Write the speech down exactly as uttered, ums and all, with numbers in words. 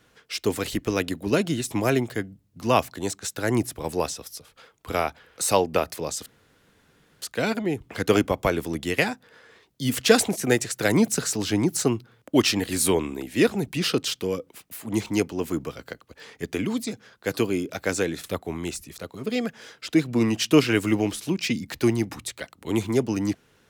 что в архипелаге ГУЛАГе есть маленькая главка, несколько страниц про власовцев, про солдат власовской армии, которые попали в лагеря. И, в частности, на этих страницах Солженицын очень резонно и верно пишет, что у них не было выбора. Как бы. Это люди, которые оказались в таком месте и в такое время, что их бы уничтожили в любом случае и кто-нибудь. Как бы. У них не было ни